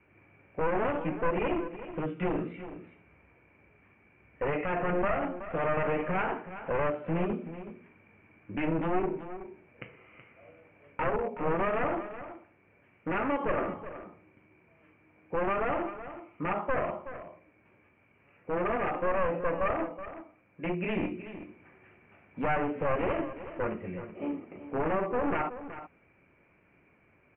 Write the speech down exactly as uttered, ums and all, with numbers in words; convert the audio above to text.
कोण किपरि सृष्टि होछि रेखाखंड सरल रेखा रश्मि बिंदु आउ कोणर नामकरण कोणर माप कोण मापर एकक डिग्री या विषय पढ़ी कोण को